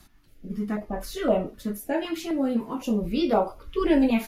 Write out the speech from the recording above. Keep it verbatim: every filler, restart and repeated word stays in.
Gdy tak patrzyłem, przedstawił się moim oczom widok, który mnie